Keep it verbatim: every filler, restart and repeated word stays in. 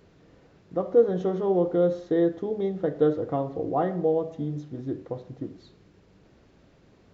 doctors and social workers say two main factors account for why more teens visit prostitutes